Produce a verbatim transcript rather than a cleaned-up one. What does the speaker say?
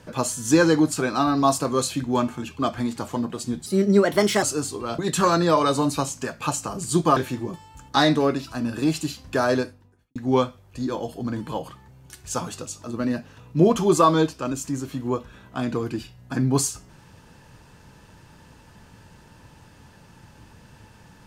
Passt sehr, sehr gut zu den anderen Masterverse-Figuren, völlig unabhängig davon, ob das New Adventures ist oder Eternia oder sonst was. Der passt da. Super Figur. Eindeutig eine richtig geile Figur, die ihr auch unbedingt braucht. Ich sag euch das. Also wenn ihr Motu sammelt, dann ist diese Figur eindeutig ein Muss.